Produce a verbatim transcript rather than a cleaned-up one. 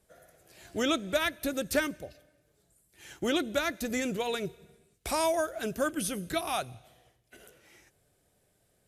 We look back to the temple. We look back to the indwelling power and purpose of God.